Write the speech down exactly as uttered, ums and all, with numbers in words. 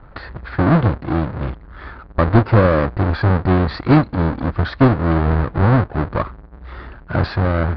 føleligt egentlig. Og det kan, det kan sådan deles ind i, i forskellige undergrupper. Altså,